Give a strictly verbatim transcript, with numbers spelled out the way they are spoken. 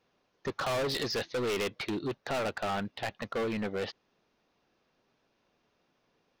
The college is affiliated to Uttarakhand Technical University.